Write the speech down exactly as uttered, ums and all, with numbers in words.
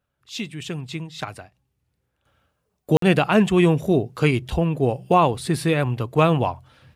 戏剧圣经下载。国内的安卓用户可以通过 Wow C C M 的官网